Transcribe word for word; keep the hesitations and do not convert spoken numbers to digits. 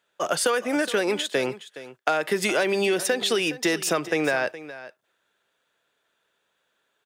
Uh, so I think that's really interesting, because uh, you, I mean, you essentially did something that